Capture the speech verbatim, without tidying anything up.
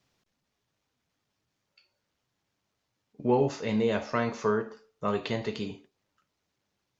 Wolfe est né à Frankfort, dans le Kentucky.